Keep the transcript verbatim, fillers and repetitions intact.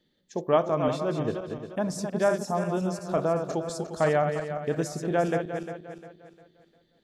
çok rahat anlaşılabilir. Yani spiral sandığınız kadar çok sık kayan ya da spiralle